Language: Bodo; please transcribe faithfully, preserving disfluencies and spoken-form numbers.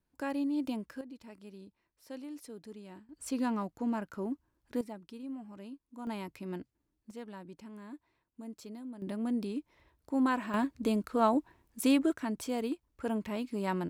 पुकारेनि देंखो दिथागिरि सलिल चौधुरीया सिगाङाव कुमारखौ रोजाबगिरि महरै गनायाखैमोन, जेब्ला बिथाङा मोनथिनो मोनदोंमोन दि कुमारहा देंखोआव जेबो खान्थियारि फोरोंथाय गैयामोन।